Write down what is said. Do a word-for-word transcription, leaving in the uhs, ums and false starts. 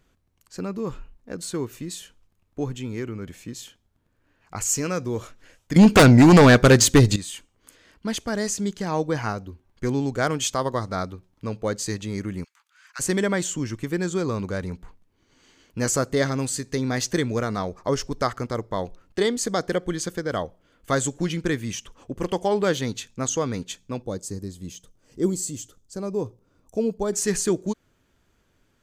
Senador, é do seu ofício pôr dinheiro no orifício? Ah, senador, trinta mil não é para desperdício. Mas parece-me que há algo errado. Pelo lugar onde estava guardado, não pode ser dinheiro limpo. Assemelha mais sujo que venezuelano garimpo. Nessa terra não se tem mais tremor anal ao escutar cantar o pau. Treme se bater a Polícia Federal. Faz o cu de imprevisto. O protocolo do agente, na sua mente, não pode ser desvisto. Eu insisto, senador, como pode ser seu cu...